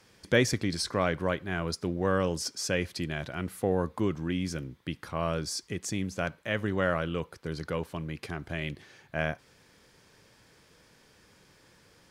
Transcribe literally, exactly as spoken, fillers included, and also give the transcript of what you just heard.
It's basically described right now as the world's safety net, and for good reason, because it seems that everywhere I look, there's a GoFundMe campaign. Uh,